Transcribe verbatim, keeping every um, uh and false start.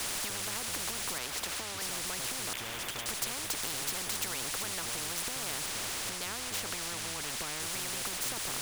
You have had the good grace to fall in with my humor, pretend to eat and to drink when nothing was there. Now you shall be rewarded by a really good supper.